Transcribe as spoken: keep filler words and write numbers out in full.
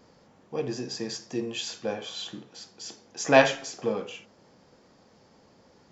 Why does it say stinge splash slash splurge?